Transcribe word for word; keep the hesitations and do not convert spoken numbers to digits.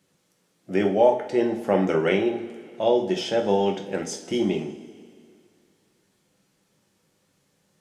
They walked in from the rain, all disheveled and steaming.